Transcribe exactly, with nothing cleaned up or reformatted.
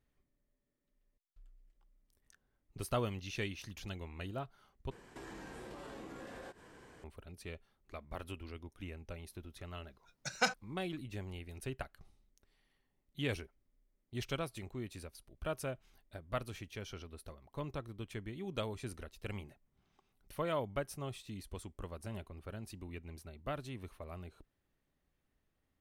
Dostałem dzisiaj ślicznego maila pod konferencję dla bardzo dużego klienta instytucjonalnego. Mail idzie mniej więcej tak. Jerzy, jeszcze raz dziękuję Ci za współpracę. Bardzo się cieszę, że dostałem kontakt do Ciebie i udało się zgrać terminy. Twoja obecność i sposób prowadzenia konferencji był jednym z najbardziej wychwalanych